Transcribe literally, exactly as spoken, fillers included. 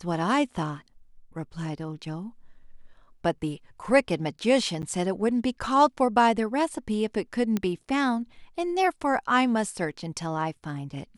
what I thought," replied Ojo. "But the Crooked Magician said it wouldn't be called for by the recipe if it couldn't be found, and therefore I must search until I find it."